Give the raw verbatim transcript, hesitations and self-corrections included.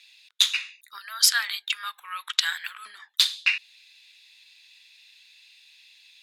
Onoosaala ejjuma ku lwokutaano luno?